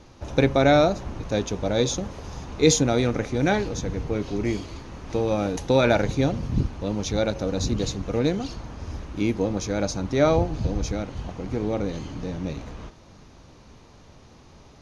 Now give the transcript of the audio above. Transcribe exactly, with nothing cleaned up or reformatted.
preparadas, está hecho para eso. Es un avión regional, o sea que puede cubrir toda, toda la región. Podemos llegar hasta Brasilia sin problema y podemos llegar a Santiago, podemos llegar a cualquier lugar de, de América.